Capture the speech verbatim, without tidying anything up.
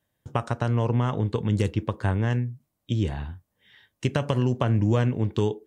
kesepakatan norma untuk menjadi pegangan, iya. Kita perlu panduan untuk